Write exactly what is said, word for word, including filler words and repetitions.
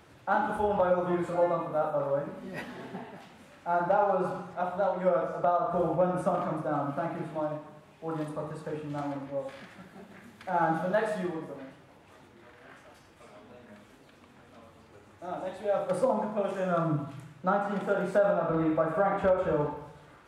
And performed by all of you, so well done for that, by the way. Yeah. And that was, after that we heard a ballad called When the Sun Comes Down. Thank you to my audience participation in that one as well. And the next few words on it. Ah, next we have a song composed in um, nineteen thirty-seven, I believe, by Frank Churchill,